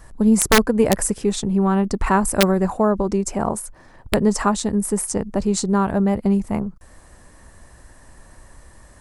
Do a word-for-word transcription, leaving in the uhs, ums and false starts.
When he spoke of the execution, he wanted to pass over the horrible details, but Natasha insisted that he should not omit anything.